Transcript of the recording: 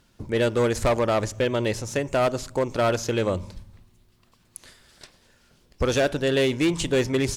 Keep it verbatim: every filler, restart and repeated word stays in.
Vereadores favoráveis permaneçam sentados, contrários se levantam. Projeto de Lei vinte, dois mil e